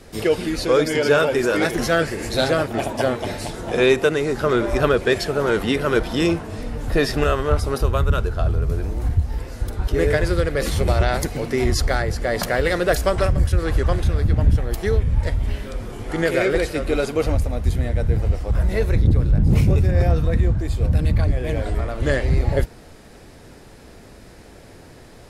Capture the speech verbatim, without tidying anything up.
πιο πίσω. Όχι, στην Ξάνθη ήταν. Στην Ξάνθη. Είχαμε παίξει, είχαμε βγει, είχαμε πιει. Ξέρεις, ήμουν μέσα στο βάν, δεν αντεχάλω, ρε παιδί μου. Ναι, κανείς δεν τον έπαιξε σοβαρά ότι σκάει, σκάει, σκάει. Λέγαμε εντάξει, πάμε τώρα, πάμε ξενοδοχείο, πάμε ξενοδοχείο, πάμε ξενοδοχείο. Την έβρεχε. Έβρεχε κιόλας, δεν μπορούσαμε να σταματήσουμε για κάτι τα φώτα. Ναι, έβρεχε κιόλας. Οπότε ας βραχείο πίσω. Ήταν καλυμμένο. Ναι.